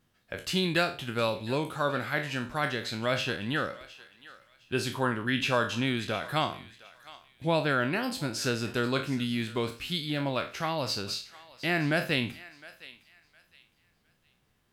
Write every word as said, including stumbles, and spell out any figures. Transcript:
have teamed up to develop low-carbon hydrogen projects in Russia and Europe. This according to recharge news dot com. While their announcement says that they're looking to use both P E M electrolysis and methane